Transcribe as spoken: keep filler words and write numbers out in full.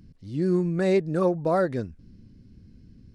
You made no bargain.